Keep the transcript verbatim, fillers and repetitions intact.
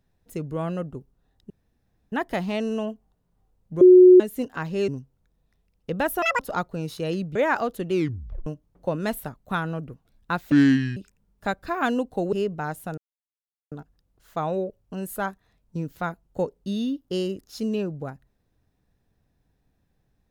te borɔ no do. Na ka hen no borɔ sin ahenu. Ebesa to akwanhyia yi bere a auto de no kɔ mesa kwan no do. Afei kaka no kɔ we baasa na fa wo nsa nimfa kɔ E A Chinebua.